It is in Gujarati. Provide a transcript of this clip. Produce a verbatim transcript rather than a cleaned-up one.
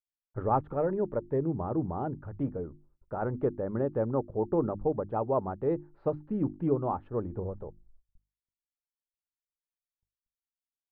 રાજકારણીઓ પ્રત્યેનું મારું માન ઘટી ગયું કારણ કે તેમણે તેમનો ખોટો નફો બચાવવા માટે સસ્તી યુક્તિઓનો આશરો લીધો હતો.